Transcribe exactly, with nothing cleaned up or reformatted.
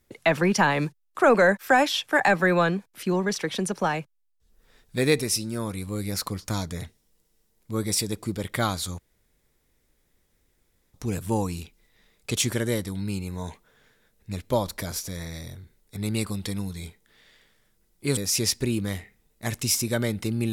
every time. Kroger, fresh for everyone. Fuel restrictions apply. Vedete, signori, voi che ascoltate, voi che siete qui per caso, oppure voi che ci credete un minimo nel podcast e, e nei miei contenuti. Io si esprime artisticamente in mille